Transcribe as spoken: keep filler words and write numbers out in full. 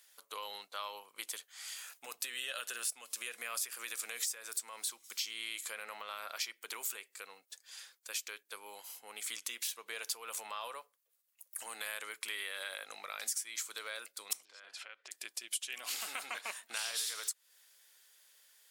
Und auch wieder motiviert, oder das motiviert mich auch sicher wieder für nächste Saison, um am Super-G können nochmal eine Schippe drauflegen. Und das ist dort, wo, wo ich viele Tipps probiere zu holen von Mauro. Und er wirklich äh, Nummer eins war von der Welt. Und, äh, nicht fertig, die Tipps, Gino. Nein, das ist eben